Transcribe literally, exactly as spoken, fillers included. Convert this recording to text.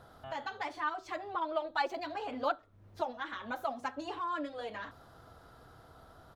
แต่ตั้งแต่เช้าฉันมองลงไปฉันยังไม่เห็นรถส่งอาหารมาส่งสักยี่ห้อนึงเลยนะ